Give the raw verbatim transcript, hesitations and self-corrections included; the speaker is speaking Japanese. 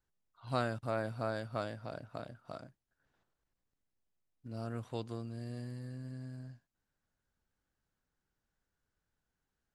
はいはいはいはいはいはいはい。なるほどね。